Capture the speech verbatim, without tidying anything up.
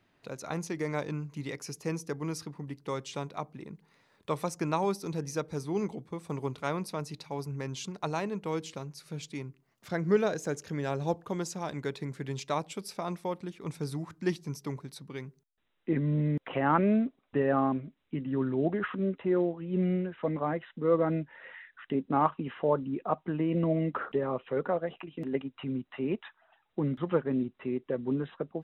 als EinzelgängerInnen, die die Existenz der Bundesrepublik Deutschland ablehnen. Doch was genau ist unter dieser Personengruppe von rund dreiundzwanzigtausend Menschen allein in Deutschland zu verstehen? Frank Müller ist als Kriminalhauptkommissar in Göttingen für den Staatsschutz verantwortlich und versucht, Licht ins Dunkel zu bringen. Im Kern der ideologischen Theorien von Reichsbürgern steht nach wie vor die Ablehnung der völkerrechtlichen Legitimität und Souveränität der Bundesrepublik.